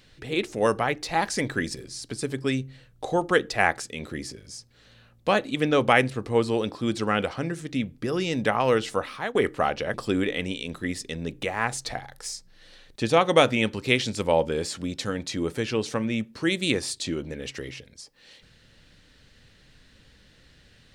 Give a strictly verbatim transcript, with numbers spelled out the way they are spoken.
paid for by tax increases, specifically corporate tax increases. But even though Biden's proposal includes around one hundred fifty billion dollars for highway projects, include any increase in the gas tax. To talk about the implications of all this, we turn to officials from the previous two administrations.